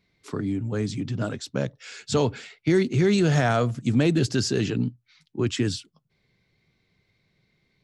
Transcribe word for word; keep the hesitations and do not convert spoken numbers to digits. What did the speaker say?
for you in ways you did not expect. So here, here you have, you've made this decision, which is